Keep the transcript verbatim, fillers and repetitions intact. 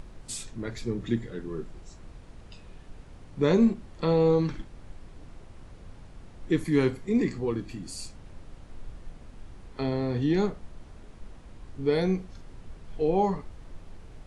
maximum click algorithms. Then um, if you have inequalities uh, here, then or